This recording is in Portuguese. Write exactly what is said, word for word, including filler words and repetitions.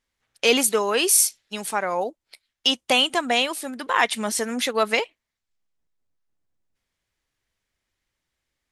Eles dois em um farol. E tem também o filme do Batman. Você não chegou a ver?